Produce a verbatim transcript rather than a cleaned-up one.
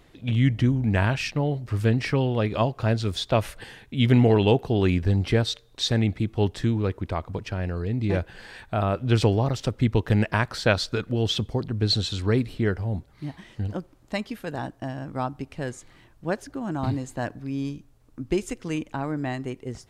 You do national, provincial, like all kinds of stuff, even more locally than just sending people to, like we talk about China or India. Uh, there's a lot of stuff people can access that will support their businesses right here at home. Yeah. You know? Oh, thank you for that, uh, Rob, because what's going on is that we, basically our mandate is